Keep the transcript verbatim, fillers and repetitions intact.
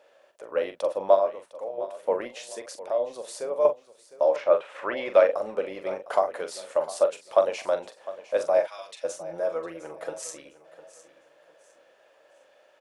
The rate of a mark of gold for each six pounds of silver, thou shalt free thy unbelieving carcass from such punishment as thy heart has never even conceived.